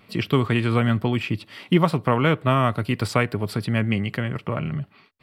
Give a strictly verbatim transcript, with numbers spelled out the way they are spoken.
и что вы хотите взамен получить. И вас отправляют на какие-то сайты вот с этими обменниками виртуальными.